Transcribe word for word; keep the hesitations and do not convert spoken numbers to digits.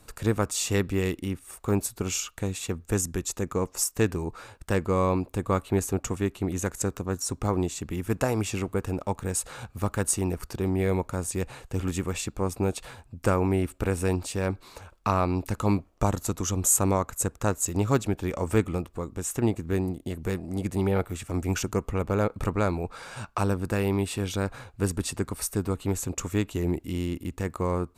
odkrywać siebie i w końcu troszkę się wyzbyć tego wstydu, tego, tego jakim jestem człowiekiem i zaakceptować zupełnie siebie. I wydaje mi się, że w ogóle ten okres wakacyjny, w którym miałem okazję tych ludzi właśnie poznać, dał mi w prezencie Um, taką bardzo dużą samoakceptację. Nie chodzi mi tutaj o wygląd, bo jakby z tym jakby, jakby nigdy nie miałem jakiegoś tam większego problemu, ale wydaje mi się, że wyzbyć się tego wstydu, jakim jestem człowiekiem i, i tego,